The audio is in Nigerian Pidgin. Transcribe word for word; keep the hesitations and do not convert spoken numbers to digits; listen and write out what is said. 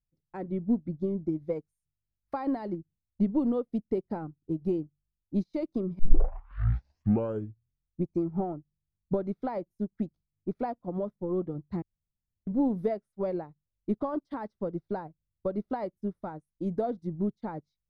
and the bull begin dey vex. Finally, the bull no fit take am again. He shake him head with him horn, but the fly too quick. The fly comot for road on time. The bull vex wella. He come charge for the fly, but the fly too fast. He dodge the bull charge.